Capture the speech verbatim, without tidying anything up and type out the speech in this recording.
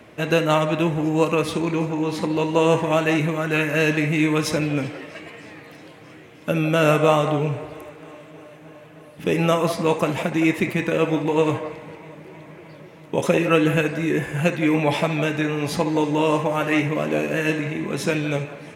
سيدنا عبده ورسوله صلى الله عليه وعلى آله وسلم. أما بعد، فإن أصدق الحديث كتاب الله، وخير الهدي هدي محمد صلى الله عليه وعلى آله وسلم،